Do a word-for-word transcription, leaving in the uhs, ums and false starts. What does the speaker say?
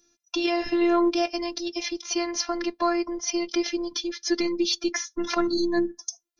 Die Erhöhung der Energieeffizienz von Gebäuden zählt definitiv zu den wichtigsten von ihnen.